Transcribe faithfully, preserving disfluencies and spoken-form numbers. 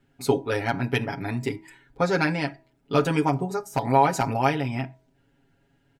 สุขเลยครับมันเป็นแบบนั้นจริงเพราะฉะนั้นเนี่ยเราจะมีความทุกข์สักสองร้อย สามร้อยอะไรเงี้ย